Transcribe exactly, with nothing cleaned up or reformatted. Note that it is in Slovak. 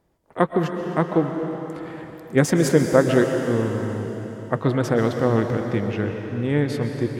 Ako, ako, ja si myslím tak, že ako sme sa aj rozprávali predtým, že nie som typ